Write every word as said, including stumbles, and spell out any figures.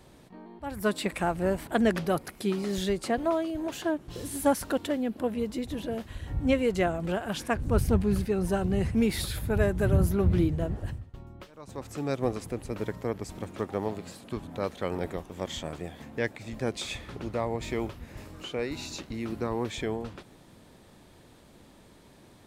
Bardzo ciekawe anegdotki z życia. No i muszę z zaskoczeniem powiedzieć, że nie wiedziałam, że aż tak mocno był związany mistrz Fredero z Lublinem. Jarosław Cymerman, zastępca dyrektora do spraw programowych Instytutu Teatralnego w Warszawie. Jak widać, udało się przejść i udało się